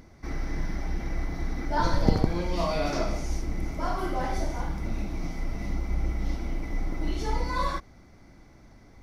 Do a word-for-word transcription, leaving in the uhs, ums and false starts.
Bakit? Bubul mo nga kaya na. Bubble ba? Isa pa? Bilisan mo nga!